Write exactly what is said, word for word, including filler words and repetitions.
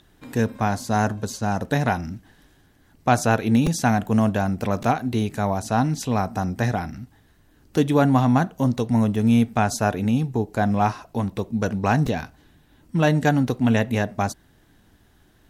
ke Pasar Besar Tehran. Pasar ini sangat kuno dan terletak di kawasan selatan Tehran. Tujuan Muhammad untuk mengunjungi pasar ini bukanlah untuk berbelanja, melainkan untuk melihat-lihat pasar.